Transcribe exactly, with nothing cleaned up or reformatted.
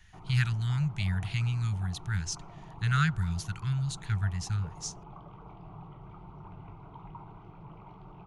He had a long beard hanging over his breast and eyebrows that almost covered his eyes.